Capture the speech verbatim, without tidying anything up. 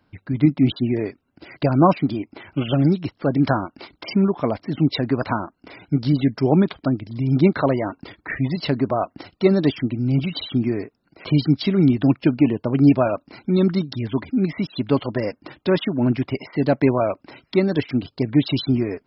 규도 뒤시에 강나신기 장니기 쓰림타 팀로 칼라 지중 차교바타 기지 드로메 토탄기 링긴 칼라야 퀴즈 차교바 깨내다 신기 내주 신교 대신 치료 이동 쪽결에 더니바 님디 계속 믹스 십도 토베 저시 원주테 세다베와 깨내다 신기 개교 치신요